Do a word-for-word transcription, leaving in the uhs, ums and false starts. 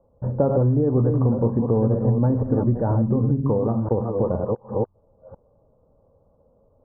È stato allievo del compositore e maestro di canto Nicola Porporaro.